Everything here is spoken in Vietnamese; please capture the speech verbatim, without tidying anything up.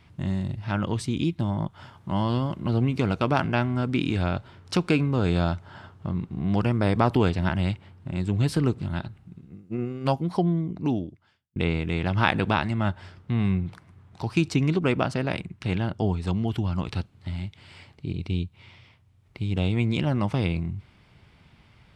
hàm lượng oxy ít nó nó nó giống như kiểu là các bạn đang bị uh, chốc kinh bởi uh, một em bé ba tuổi chẳng hạn ấy, dùng hết sức lực chẳng hạn, nó cũng không đủ để để làm hại được bạn, nhưng mà um, có khi chính cái lúc đấy bạn sẽ lại thấy là ôi giống mùa thu Hà Nội thật. Đấy. thì thì thì đấy mình nghĩ là nó phải